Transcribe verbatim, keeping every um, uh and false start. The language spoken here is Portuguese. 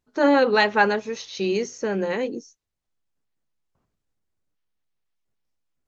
Tenta levar na justiça, né? Isso.